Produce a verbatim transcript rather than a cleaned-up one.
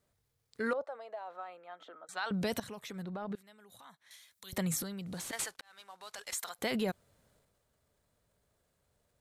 לא תמיד אהבה העניין של מזל, בטח לא כשמדובר בבני מלוכה. ברית הנישואים מתבססת פעמים רבות על אסטרטגיה.